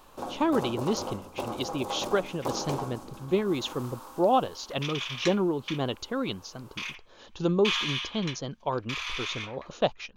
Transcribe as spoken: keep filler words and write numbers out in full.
Charity in this connection is the expression of a sentiment that varies from the broadest and most general humanitarian sentiment to the most intense and ardent personal affection.